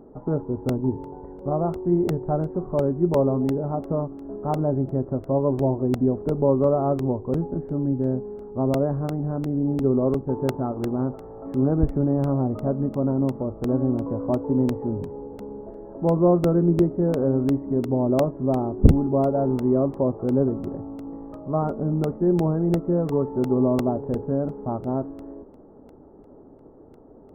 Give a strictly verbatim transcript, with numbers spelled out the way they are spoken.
اقتصادی و وقتی تراش خارجی بالا میره، حتی قبل از اینکه اتفاق واقعی بیفته بازار ارز واکنش نشون میده و برای همین هم میبینیم دلار و تتر تقریبا شونه به شونه هم حرکت میکنن و فاصله قیمتی خاصی بینشون نیست. بازار داره میگه که ریسک بالاست و پول باید از ریال فاصله بگیره و نکته مهم اینه که رشد دلار و تتر فقط